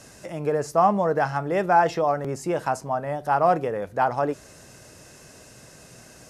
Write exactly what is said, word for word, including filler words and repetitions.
انگلستان مورد حمله و شعارنویسی خصمانه قرار گرفت، در حالی